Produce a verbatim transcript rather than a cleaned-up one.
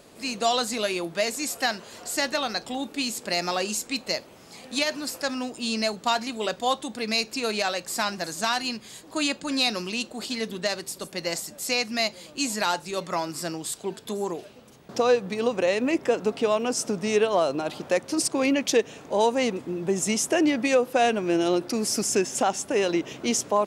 Dolazila je u Bezistan, sedela na klupi i spremala ispite. Jednostavnu i neupadljivu lepotu primetio je Aleksandar Zarin, koji je po njenom liku hiljadu devetsto pedeset sedme izradio bronzanu skulpturu. To je bilo vreme dok je ona studirala na arhitektonsku. Inače, ovaj Bezistan je bio fenomenalan. Tu su se sastajali i sport